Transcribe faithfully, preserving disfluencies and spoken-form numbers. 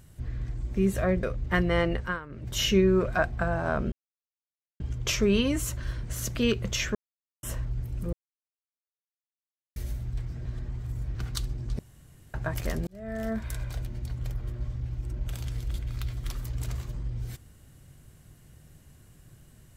These are, and then um, Chew uh, um, trees, ski trees. Back in there.